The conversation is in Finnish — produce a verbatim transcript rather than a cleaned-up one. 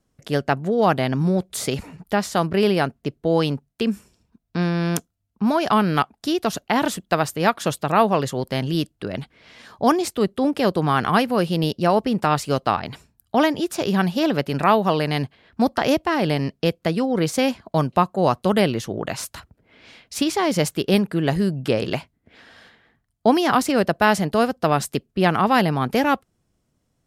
Vuoden mutsi. Tässä on briljantti pointti. Mm, moi Anna, kiitos ärsyttävästä jaksosta rauhallisuuteen liittyen. Onnistuit tunkeutumaan aivoihini ja opin taas jotain. Olen itse ihan helvetin rauhallinen, mutta epäilen, että juuri se on pakoa todellisuudesta. Sisäisesti en kyllä hyggeile. Omia asioita pääsen toivottavasti pian availemaan terapiaan.